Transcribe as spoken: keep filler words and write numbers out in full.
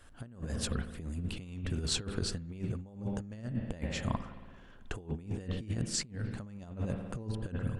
I know that sort of feeling came to the surface in me the moment the man, Bagshaw, told me that he had seen her coming out of that fellow's bedroom